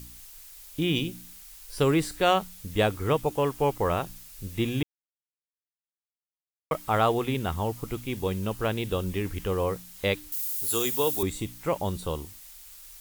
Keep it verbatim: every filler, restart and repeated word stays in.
ই সৰিস্কা ব্যাঘ্ৰ প্ৰকল্পৰ পৰা দিল্লীৰ আৰাৱলী নাহৰফুটুকী বন্যপ্ৰাণী দণ্ডিৰ ভিতৰৰ এক জৈৱ বৈচিত্ৰ্য অঞ্চল।